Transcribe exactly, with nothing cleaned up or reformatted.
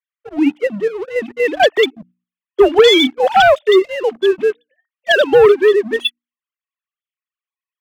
we can do, and, and I think the way Ohio State handled business kind of motivated Michigan.